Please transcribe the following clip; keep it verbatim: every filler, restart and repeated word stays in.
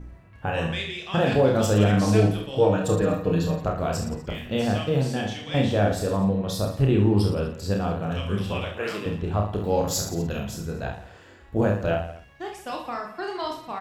hänen, hänen poikansa ja nämä muut kuolleet sotilaat tulisivat takaisin, mutta eihän, eihän näin, näin käy. Siellä on muun muassa Teddy Roosevelt, sen aikainen Yhdysvaltain presidentti hattukourassa kuuntelemassa tätä puhetta.